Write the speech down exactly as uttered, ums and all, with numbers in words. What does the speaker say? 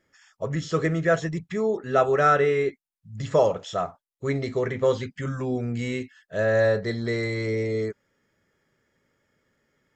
Ho visto che mi piace di più lavorare di forza, quindi con riposi più lunghi, eh, delle